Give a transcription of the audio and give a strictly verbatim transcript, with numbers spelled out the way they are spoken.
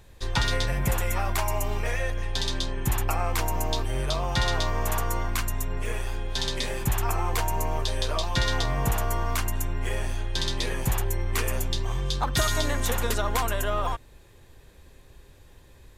I'm talking them chickens, I want it all.